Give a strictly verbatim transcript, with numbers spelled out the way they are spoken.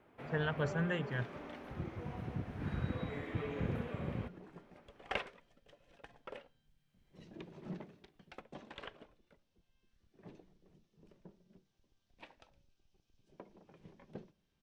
खेलना पसंद है क्या?